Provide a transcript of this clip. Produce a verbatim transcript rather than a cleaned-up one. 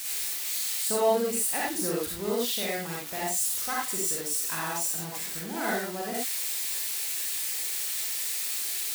So on this episode, we'll share my best practices as an entrepreneur with it.